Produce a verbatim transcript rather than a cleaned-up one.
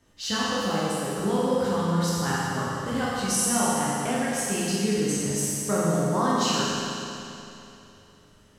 Shopify is the global commerce platform that helps you sell at every stage of your business, from the launch your